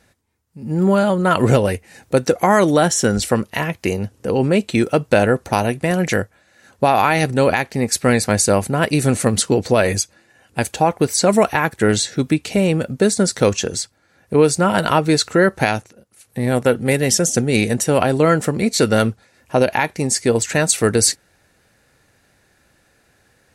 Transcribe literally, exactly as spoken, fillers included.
Well, not really, but there are lessons from acting that will make you a better product manager. While I have no acting experience myself, not even from school plays, I've talked with several actors who became business coaches. It was not an obvious career path, you know, that made any sense to me until I learned from each of them how their acting skills transferred to